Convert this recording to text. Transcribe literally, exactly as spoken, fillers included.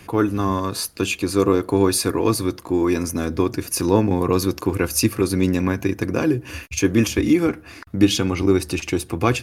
Прикольно з точки зору якогось розвитку, я не знаю, доти в цілому, розвитку гравців, розуміння мети і так далі, що більше ігор, більше можливості щось побачити.